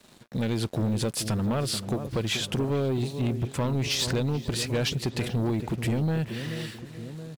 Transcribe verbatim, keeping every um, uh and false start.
нали, за колонизацията на Марс, колко пари ще струва и, и буквално изчислено при сегашните технологии, които имаме,